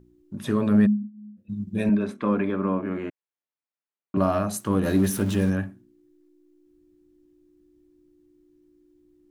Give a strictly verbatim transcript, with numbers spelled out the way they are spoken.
Secondo me, band storiche proprio, che la storia di questo genere.